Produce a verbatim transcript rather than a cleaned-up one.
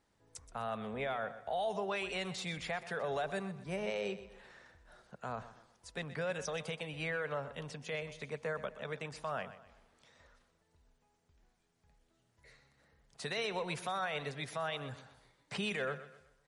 Um, we are all the way into chapter eleven. Yay! Uh, it's been good. It's only taken a year and, uh, and some change to get there, but everything's fine. Today, what we find is we find Peter